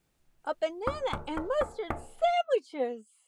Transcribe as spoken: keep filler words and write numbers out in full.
A banana and mustard sandwiches!